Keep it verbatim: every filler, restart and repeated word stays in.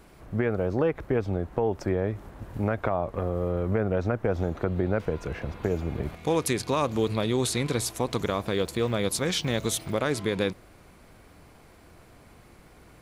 Vienreiz liek piezvanīt policijai, nekā uh, vienreiz nepiezvanīt, kad bija nepieciešams piezvanīt. Policijas klātbūtne vai jūsu interesi fotografējot, filmējot svešniekus var aizbiedēt.